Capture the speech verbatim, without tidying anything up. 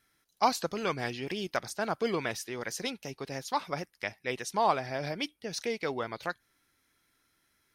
Aasta põllumehe žürii tabas täna põllumeeste juures ringkäiku tehes vahva hetke, leides Maalehe ühe mitte just kõige uuema trak-